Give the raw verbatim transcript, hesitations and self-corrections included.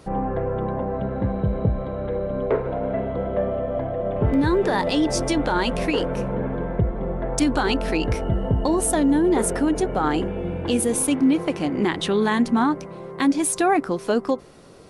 Number eight. Dubai Creek. Dubai Creek, also known as Khor Dubai, is a significant natural landmark and historical focal